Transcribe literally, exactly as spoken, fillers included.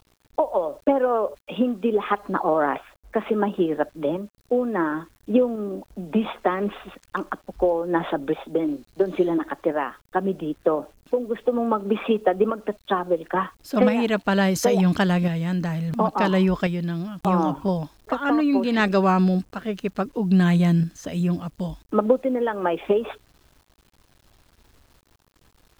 Oo, pero hindi lahat na oras kasi mahirap din. Una, yung distance, ang apo ko nasa Brisbane. Doon sila nakatira. Kami dito. Kung gusto mong magbisita, di magta-travel ka. So kaya, mahirap pala sa kaya, iyong kalagayan dahil oh, magkalayo kayo ng iyong oh, apo. Paano yung ginagawa mong pakikipag-ugnayan sa iyong apo? Mabuti na lang may face